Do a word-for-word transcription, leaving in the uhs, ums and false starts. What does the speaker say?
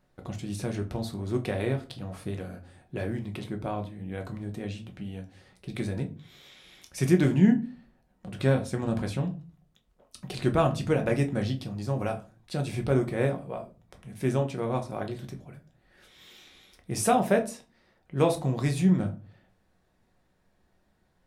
Quand je te dis ça, je pense aux O K R qui ont fait la, la une quelque part du, de la communauté agile depuis quelques années. C'était devenu, en tout cas c'est mon impression, quelque part un petit peu la baguette magique en disant voilà, tiens, tu fais pas d'O K R, bah, fais-en, tu vas voir, ça va régler tous tes problèmes. Et ça, en fait, lorsqu'on résume